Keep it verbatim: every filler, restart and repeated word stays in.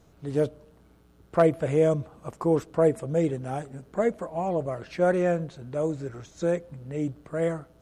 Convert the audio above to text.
Just pray for him. Of course, pray for me tonight. Pray for all of our shut-ins and those that are sick and need prayer.